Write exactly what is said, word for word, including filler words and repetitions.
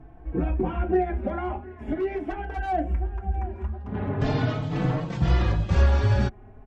Padre Sri Sadares.